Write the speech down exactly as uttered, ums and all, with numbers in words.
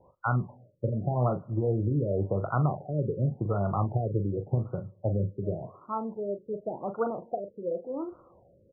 I'm, but I'm kind of like Gary Vee says, I'm not tied to Instagram, I'm tied to the attention of Instagram. one hundred percent. Like when it starts working,